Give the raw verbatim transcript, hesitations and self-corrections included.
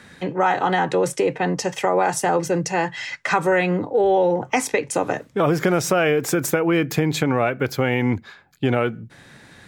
right on our doorstep and to throw ourselves into covering all aspects of it. I was going to say, it's it's that weird tension, right, between, you know,